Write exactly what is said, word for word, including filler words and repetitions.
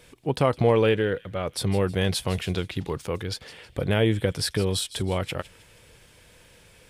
We'll talk more later about some more advanced functions of keyboard focus, but now you've got the skills to watch our